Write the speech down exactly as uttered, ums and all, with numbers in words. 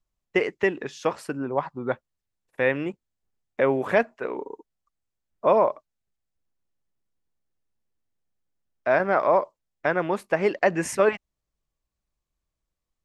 تقتل الشخص اللي لوحده ده، فاهمني؟ وخدت. اه. انا اه انا مستحيل اديسايد.